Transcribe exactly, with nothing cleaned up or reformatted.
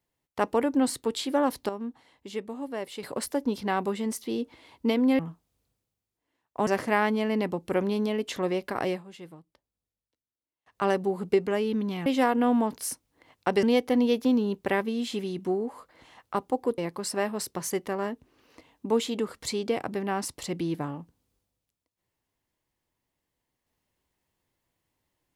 Ta podobnost spočívala v tom, že bohové všech ostatních náboženství neměli on zachránili nebo proměnili člověka a jeho život. Ale Bůh Bible jí měl žádnou moc, aby on je ten jediný pravý živý Bůh a pokud jako svého spasitele, Boží duch přijde, aby v nás přebýval.